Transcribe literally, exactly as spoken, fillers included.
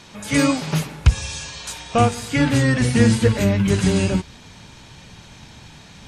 You fuck your little sister and your little